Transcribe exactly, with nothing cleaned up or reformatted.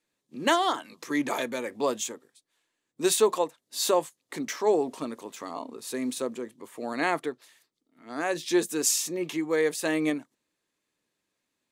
non-pre-diabetic blood sugars. This so-called self-controlled clinical trial, the same subjects before and after, that's just a sneaky way of saying an